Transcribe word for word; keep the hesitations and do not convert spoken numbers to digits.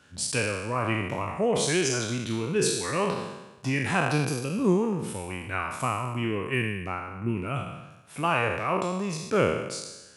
Instead of riding upon horses as we do in this world, the inhabitants of the moon, for we now found we were in Mount Luna, fly about on these birds.